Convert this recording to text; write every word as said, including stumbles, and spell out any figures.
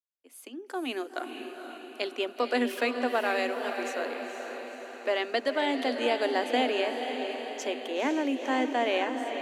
Cinco minutos. El tiempo perfecto para ver un episodio. Pero en vez de ponerte al día con la serie, chequea la lista de tareas